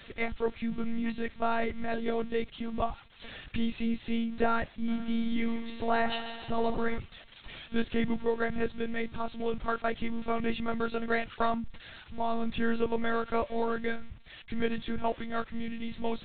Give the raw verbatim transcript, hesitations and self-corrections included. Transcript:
Afro-Cuban Music by Mario de Cuba. P C C dot E D U slash celebrate. This K B O O program has been made possible in part by K B O O Foundation members and a grant from Volunteers of America, Oregon, committed to helping our community's most